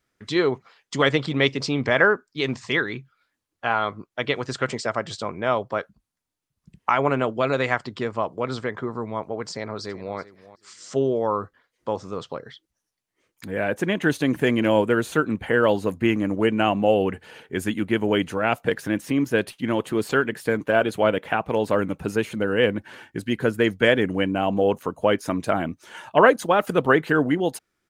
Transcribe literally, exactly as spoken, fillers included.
do. Do I think he'd make the team better? In theory. Um, again, with his coaching staff, I just don't know. But I want to know, what do they have to give up? What does Vancouver want? What would San Jose, San Jose want, want for both of those players? Yeah, it's an interesting thing. You know, there's certain perils of being in win now mode, is that you give away draft picks. And it seems that, you know, to a certain extent, that is why the Capitals are in the position they're in, is because they've been in win now mode for quite some time. All right, so after the break here, we will t-